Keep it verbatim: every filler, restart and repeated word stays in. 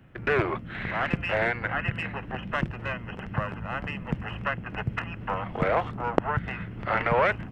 Do. I didn't mean, and I didn't mean with respect to them, Mister President. I mean with respect to the people well, who are working. I know it.